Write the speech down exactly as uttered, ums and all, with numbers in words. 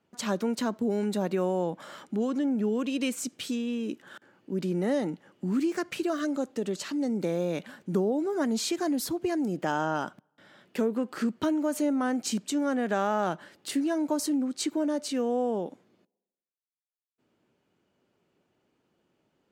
자동차 보험 자료, 모든 요리 레시피. 우리는 우리가 필요한 것들을 찾는데 너무 많은 시간을 소비합니다. 결국 급한 것에만 집중하느라 중요한 것을 놓치곤 하지요.